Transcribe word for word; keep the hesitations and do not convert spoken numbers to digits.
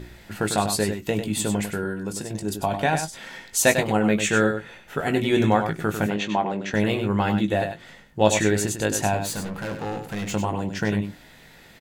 First off, say thank you so much for listening to this podcast. Second, I want to make sure for any of you in the market for financial modeling training, remind you that Wall Street Oasis does have some incredible financial modeling training